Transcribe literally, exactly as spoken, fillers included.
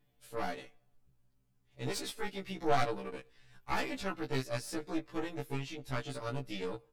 Friday. And this is freaking people out a little bit. I interpret this as simply putting the finishing touches on a deal